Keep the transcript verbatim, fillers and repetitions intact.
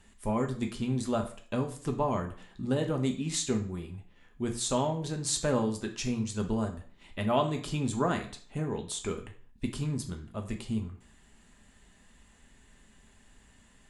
Far to the king's left, Elf the Bard led on the eastern wing, with songs and spells that change the blood, and on the king's right Harold stood, the kinsman of the king.